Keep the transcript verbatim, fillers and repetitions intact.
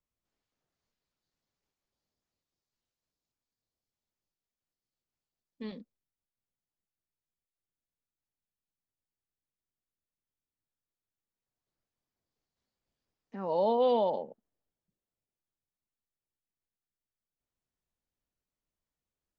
嗯哦，